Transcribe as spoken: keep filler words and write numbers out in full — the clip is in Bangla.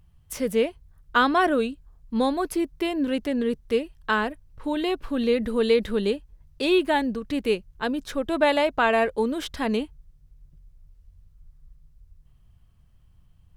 ছে যে আমারৈ মম চিত্তে নৃত্যে নৃত্যে আর ফুলে ফুলে ঢলে ঢলে এই গান দুটিতে আমি ছোটোবেলায় পাড়ার অনুষ্ঠানে